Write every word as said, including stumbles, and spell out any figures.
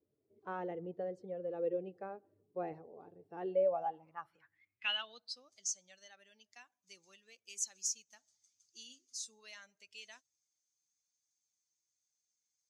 a la ermita del Señor de la Verónica, pues o a rezarle o a darle gracias. Cada agosto el Señor de la Verónica devuelve esa visita y sube a Antequera